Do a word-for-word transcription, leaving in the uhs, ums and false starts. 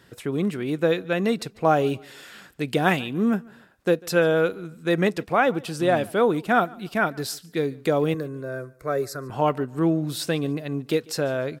through injury. They they need to play the game that uh, they're meant to play, which is the A F L. You can't you can't just go, go in and uh, play some hybrid rules thing and, and get uh,